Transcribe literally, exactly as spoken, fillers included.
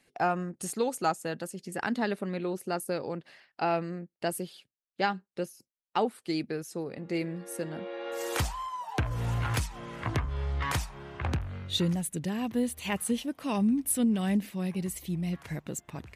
ähm, das loslasse, dass ich diese Anteile von mir loslasse und ähm, dass ich ja das aufgebe, so in dem Sinne. Schön, dass du da bist. Herzlich willkommen zur neuen Folge des Female Purpose Podcasts.